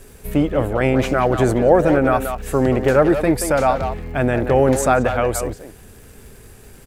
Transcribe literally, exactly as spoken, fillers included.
feet of range now, which is more than enough for me to get everything set up and then go inside the house.